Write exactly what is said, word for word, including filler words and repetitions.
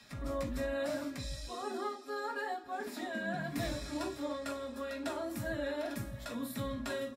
problem. Por haptare për që me kupon